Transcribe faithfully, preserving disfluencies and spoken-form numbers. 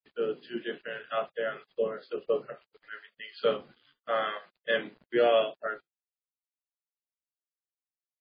the two different out there on the floor and still feel comfortable and everything. So, um, and we all are